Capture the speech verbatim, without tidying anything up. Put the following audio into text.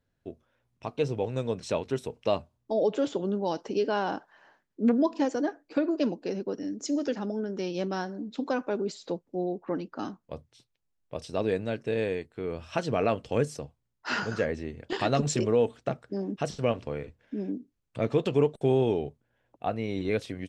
뭐, 밖에서 먹는 건 진짜 어쩔 수 없다. 어, 어쩔 수 없는 것 같아. 얘가 못 먹게 하잖아? 결국엔 먹게 되거든. 친구들 다 먹는데 얘만 손가락 빨고 있을 수도 없고, 그러니까. 맞지. 맞지. 나도 옛날 때 그 하지 말라면 더 했어. 뭔지 알지? 그치? 반항심으로 딱 응, 하지 말라면 더 해. 응, 아, 그것도 그렇고, 아니, 얘가 지금